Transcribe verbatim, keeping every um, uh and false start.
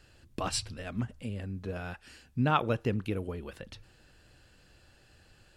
bust them and uh, not let them get away with it.